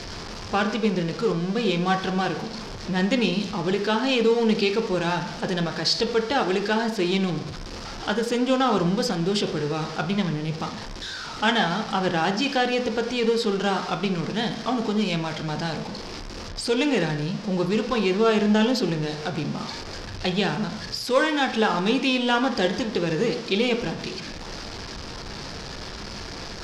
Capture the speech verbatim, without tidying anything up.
பார்த்திபேந்திரனுக்கு ரொம்ப ஏமாற்றமாக இருக்கும். நந்தினி அவளுக்காக ஏதோ ஒன்று கேட்க போகிறா, அது நம்ம கஷ்டப்பட்டு அவளுக்காக செய்யணும், அதை செஞ்சோன்னா அவள் ரொம்ப சந்தோஷப்படுவா அப்படின்னு அவன் நினைப்பான். ஆனால் அவள் ராஜ்ய காரியத்தை பற்றி ஏதோ சொல்கிறா அப்படின்னு உடனே அவனுக்கு கொஞ்சம் ஏமாற்றமாக தான் இருக்கும். சொல்லுங்கள் ராணி, உங்கள் விருப்பம் எதுவாக இருந்தாலும் சொல்லுங்கள் அப்படின்பா. ஐயா, சோழ நாட்டில் அமைதி இல்லாமல் தடுத்துக்கிட்டு வர்றது இளைய பிராட்டி.